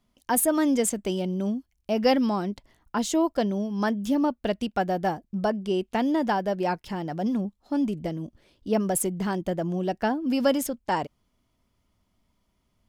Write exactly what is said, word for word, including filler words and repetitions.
ಅಸಮಂಜಸತೆಯನ್ನು Eggermont, ಅಶೋಕನು ಮಧ್ಯಮಪ್ರತಿಪದದ ಬಗ್ಗೆ ತನ್ನದಾದ ವ್ಯಾಖ್ಯಾನವನ್ನು ಹೊಂದಿದ್ದನು ಎಂಬ ಸಿದ್ಧಾಂತದ ಮೂಲಕ ವಿವರಿಸುತ್ತಾರೆ.